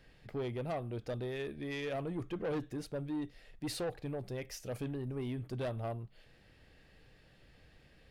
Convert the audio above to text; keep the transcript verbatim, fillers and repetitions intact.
på egen hand, utan det, det, han har gjort det bra hittills, men vi, vi saknar någonting extra. Firmino är ju inte den han